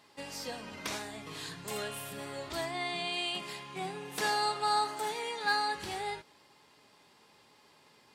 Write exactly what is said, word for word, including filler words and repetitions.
胸怀，我思维人怎么会老天